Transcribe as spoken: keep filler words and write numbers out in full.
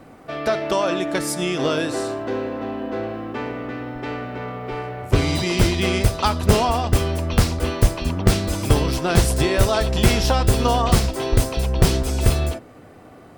так только снилось. Выбери окно, нужно сделать лишь одно.